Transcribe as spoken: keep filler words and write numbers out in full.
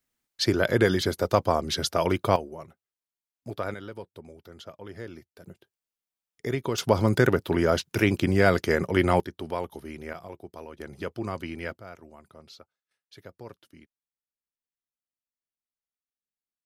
sillä edellisestä tapaamisesta oli kauan, mutta hänen levottomuutensa oli hellittänyt. Erikoisvahvan tervetuliaisdrinkin jälkeen oli nautittu valkoviiniä alkupalojen ja punaviiniä pääruoan kanssa sekä portviiniä.